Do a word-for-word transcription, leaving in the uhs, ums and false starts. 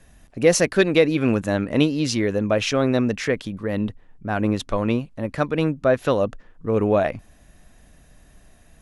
I guess I couldn't get even with them any easier than by showing them the trick, he grinned, mounting his pony, and accompanied by Philip, rode away.